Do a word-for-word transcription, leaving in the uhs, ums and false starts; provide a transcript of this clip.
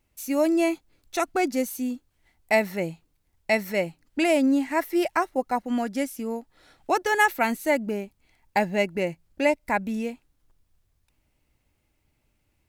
siwo nye tsɔkpe dzesi eve, eve kple enyi hafi aƒo kaƒomɔ dzesiwo. Wodona fransegbe, eʋegbe kple kabiye.